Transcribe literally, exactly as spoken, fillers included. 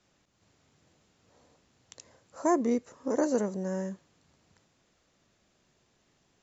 хабиб разрывная